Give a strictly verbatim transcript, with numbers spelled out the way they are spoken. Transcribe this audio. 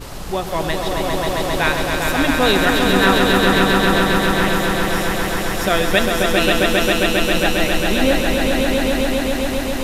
Worth our mentioning that some employees are actually now so when